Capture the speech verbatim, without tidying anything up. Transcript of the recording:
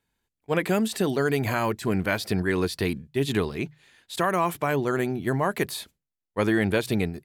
When it comes to learning how to invest in real estate digitally, start off by learning your markets. Whether you're investing in